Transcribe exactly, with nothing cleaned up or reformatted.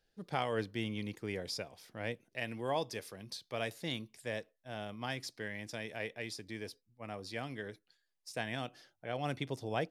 Power is being uniquely ourself, right? And we're all different. But I think that uh, my experience, I, I, I used to do this when I was younger, standing out, like I wanted people to like